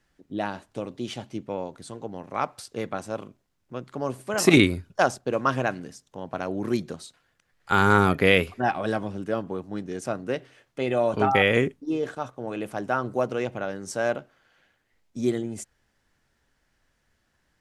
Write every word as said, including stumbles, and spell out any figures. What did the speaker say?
las tortillas tipo, que son como wraps, eh, para hacer, bueno, como si fueran Sí. rapitas, pero más grandes, como para burritos. Ah, ok. Nada, hablamos del tema porque es muy interesante, pero estaban Ok. viejas, como que le faltaban cuatro días para vencer, y en el